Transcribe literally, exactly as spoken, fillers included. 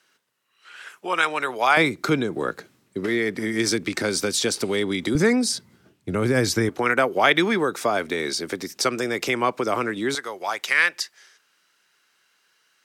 Well, and I wonder, why couldn't it work? Is it because that's just the way we do things? You know, as they pointed out, why do we work five days? If it's something that came up with one hundred years ago, why can't